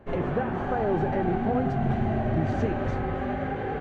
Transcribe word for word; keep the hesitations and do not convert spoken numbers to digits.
If that fails at any point, he sinks.